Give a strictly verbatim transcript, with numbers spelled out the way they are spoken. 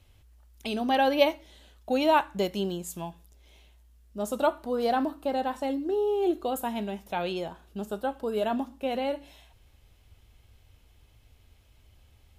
Y número diez, cuida de ti mismo. Nosotros pudiéramos querer hacer mil cosas en nuestra vida. Nosotros pudiéramos querer